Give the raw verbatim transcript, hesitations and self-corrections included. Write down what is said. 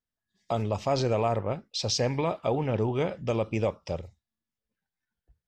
En la fase de larva s'assembla a una eruga de lepidòpter.